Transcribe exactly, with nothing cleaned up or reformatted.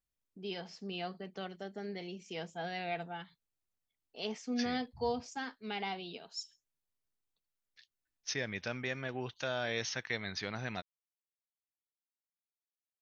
Dios mío, qué torta tan deliciosa, de verdad. Es Sí. una cosa maravillosa. Sí, a mí también me gusta esa que mencionas de